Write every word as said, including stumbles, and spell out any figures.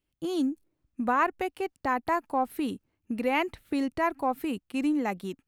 ᱤᱧ ᱵᱟᱨ packet Tata coffee grand filter coffee ᱠᱤᱨᱤᱧ ᱞᱟᱹᱜᱤᱫ ᱾